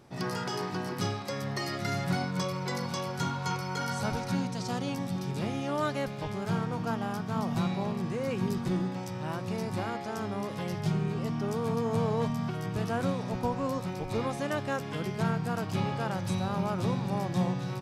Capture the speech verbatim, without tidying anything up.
錆びついた車輪、悲鳴を上げ僕らの体を運んでゆく明け方の駅へと。ペダルをこぐ僕の背中、寄りかかる君から伝わるもの、